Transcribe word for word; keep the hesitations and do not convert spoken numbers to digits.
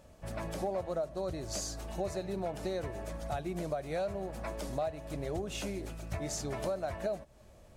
Colaboradores Roseli Monteiro, Aline Mariano, Mari Kineuchi e Silvana Campos.